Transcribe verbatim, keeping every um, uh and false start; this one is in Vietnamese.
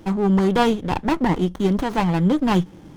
Netanyahu mới đây đã bác bỏ ý kiến cho rằng là nước này